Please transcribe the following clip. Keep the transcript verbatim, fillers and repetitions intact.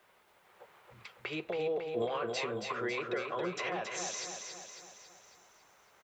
People want to create their own tests